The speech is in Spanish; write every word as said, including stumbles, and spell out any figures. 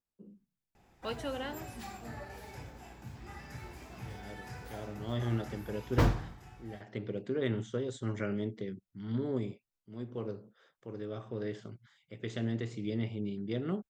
¿Ocho grados? Claro, claro, no es una temperatura. Las temperaturas en Ushuaia son realmente muy, muy por, por debajo de eso. Especialmente si vienes en invierno.